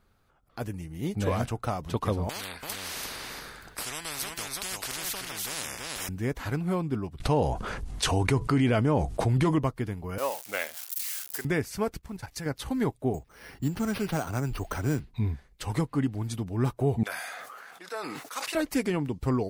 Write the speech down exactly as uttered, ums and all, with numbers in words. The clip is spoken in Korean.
아드님이 네. 조, 조카분께서 조카분. 그러면서 글을 썼는데 밴드의 다른 회원들로부터 저격글이라며 공격을 받게 된 거예요. 네. 근데 스마트폰 자체가 처음이었고 인터넷을 잘 안 하는 조카는 음. 저격글이 뭔지도 몰랐고 네. 일단 카피라이트의 개념도 별로